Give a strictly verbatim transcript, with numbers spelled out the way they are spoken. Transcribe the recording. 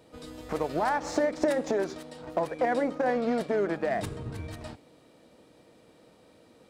for the last six inches of everything you do today.